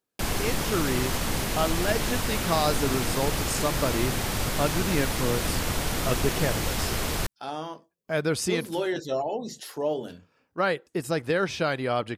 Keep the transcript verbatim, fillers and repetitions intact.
Injuries allegedly caused as a result of somebody under the influence of the cannabis. Um, and they're seeing lawyers are always trolling. Right. It's like their shiny object